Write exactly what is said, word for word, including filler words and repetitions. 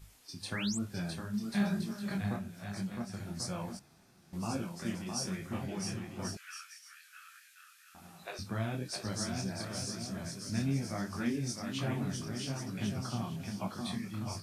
to turn within turn within and confront confront themselves might previously avoided. As Brad expresses, many of our greatest challenges can become opportunities.